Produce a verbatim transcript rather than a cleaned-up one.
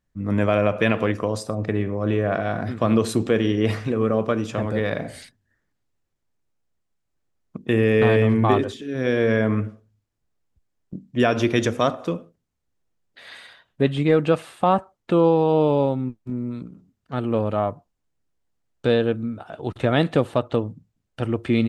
non ne vale la pena, poi il costo anche dei voli, eh, Mm. quando superi l'Europa, Eh diciamo beh, che... è E normale. invece, viaggi che hai già fatto? Viaggi che ho già fatto, mm, allora, per- ultimamente ho fatto per lo più in